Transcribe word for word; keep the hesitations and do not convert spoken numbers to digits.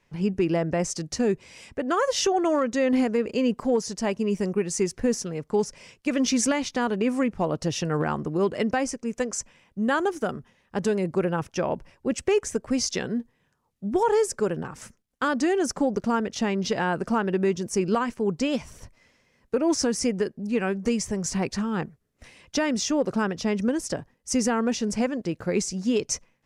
he'd be lambasted too. But neither Shaun nor Ardern have any cause to take anything Greta says personally, of course, given she's lashed out at every politician around the world and basically thinks none of them are doing a good enough job, which begs the question, what is good enough? Ardern has called the climate change, uh, the climate emergency life or death, but also said that, you know, these things take time. James Shaw, the Climate Change Minister, says our emissions haven't decreased, yet